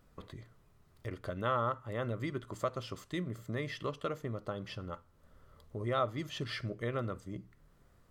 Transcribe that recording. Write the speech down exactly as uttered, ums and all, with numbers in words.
אותי. אלקנה היה נביא בתקופת השופטים לפני שלושת אלפים מאתיים שנה. הוא היה אביו של שמואל הנביא,